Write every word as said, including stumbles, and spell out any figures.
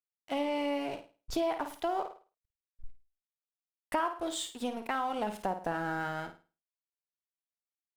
Ε, και αυτό κάπως γενικά όλα αυτά τα